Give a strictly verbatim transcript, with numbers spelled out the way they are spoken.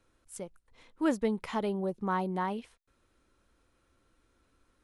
Sixth, who has been cutting with my knife?